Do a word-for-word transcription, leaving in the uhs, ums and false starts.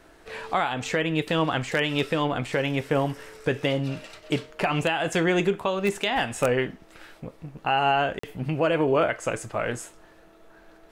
all right, I'm shredding your film, I'm shredding your film, I'm shredding your film, but then it comes out, it's a really good quality scan. So uh, whatever works, I suppose.